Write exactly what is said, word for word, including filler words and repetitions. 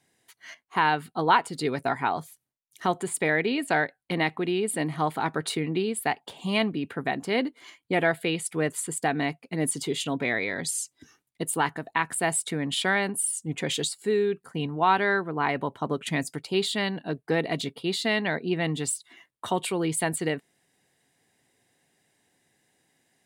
have a lot to do with our health. Health disparities are inequities in health opportunities that can be prevented, yet are faced with systemic and institutional barriers. It's lack of access to insurance, nutritious food, clean water, reliable public transportation, a good education, or even just culturally sensitive